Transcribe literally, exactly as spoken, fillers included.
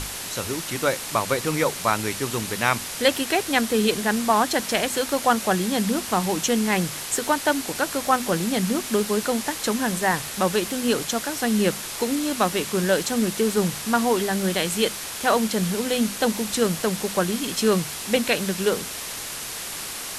sở hữu trí tuệ, bảo vệ thương hiệu và người tiêu dùng Việt Nam. Lễ ký kết nhằm thể hiện gắn bó chặt chẽ giữa cơ quan quản lý nhà nước và hội chuyên ngành, sự quan tâm của các cơ quan quản lý nhà nước đối với công tác chống hàng giả, bảo vệ thương hiệu cho các doanh nghiệp cũng như bảo vệ quyền lợi cho người tiêu dùng mà hội là người đại diện. Theo ông Trần Hữu Linh, Tổng cục trưởng Tổng cục Quản lý thị trường, bên cạnh lực lượng